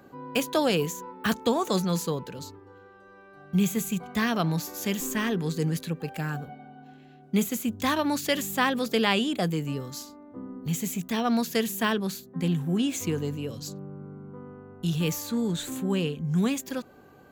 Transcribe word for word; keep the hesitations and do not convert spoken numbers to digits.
esto es, a todos nosotros. Necesitábamos ser salvos de nuestro pecado. Necesitábamos ser salvos de la ira de Dios. Necesitábamos ser salvos del juicio de Dios. Y Jesús fue nuestro